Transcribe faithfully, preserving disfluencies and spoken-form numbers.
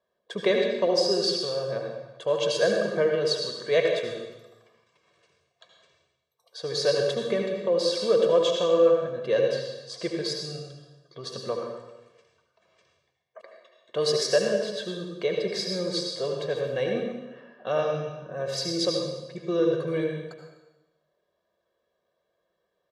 Two game pulses where yeah, torches and comparators would react to. So we send a two game pulse through a torch tower, and at the end, skip piston, lose the block. Those extended two game tick signals don't have a name. Um, I've seen some people in the community